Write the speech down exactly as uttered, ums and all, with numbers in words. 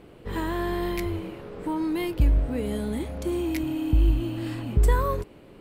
I will make it real indeed. Don't